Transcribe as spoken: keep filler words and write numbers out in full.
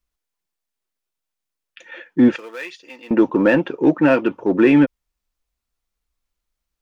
U verwijst in uw document ook naar de problemen